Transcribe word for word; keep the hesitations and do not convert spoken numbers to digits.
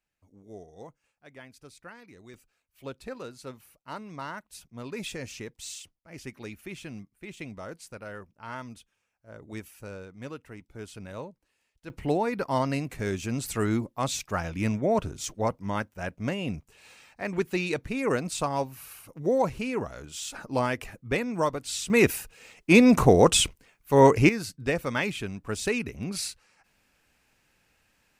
war against Australia, with flotillas of unmarked militia ships, basically fishing, fishing boats that are armed uh, with uh, military personnel, deployed on incursions through Australian waters. What might that mean? And with the appearance of war heroes like Ben Roberts-Smith in court for his defamation proceedings,